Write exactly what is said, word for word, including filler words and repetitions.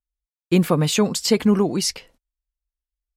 Informationsteknologisk.